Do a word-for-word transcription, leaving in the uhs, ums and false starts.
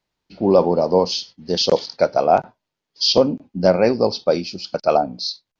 I col·laboradors de Softcatalà són d'arreu dels Països Catalans.